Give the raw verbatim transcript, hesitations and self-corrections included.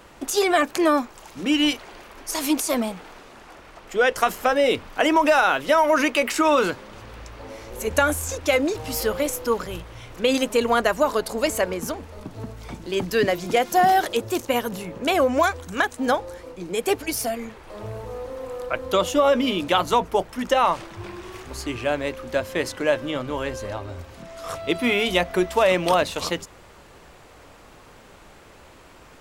Est-il maintenant? Midi. Ça fait une semaine. Tu vas être affamé. Allez mon gars, viens ranger quelque chose. C'est ainsi qu'Amy put se restaurer. Mais il était loin d'avoir retrouvé sa maison. Les deux navigateurs étaient perdus. Mais au moins, maintenant, ils n'étaient plus seuls. Attention Amy, garde-en pour plus tard. On sait jamais tout à fait ce que l'avenir nous réserve. Et puis, il n'y a que toi et moi sur cette...